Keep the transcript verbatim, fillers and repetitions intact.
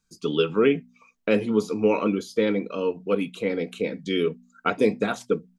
delivery, and he was more understanding of what he can and can't do. I think that's the